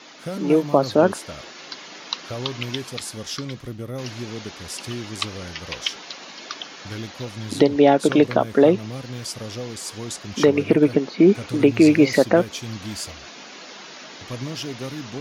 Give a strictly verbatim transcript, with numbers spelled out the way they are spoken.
New password. Холодный ветер с вершины пробирал его до костей, вызывая дрожь. Далеко внизу then we have to click apply. Сражалась с войском then here we can see the Q G setup. У подножия горы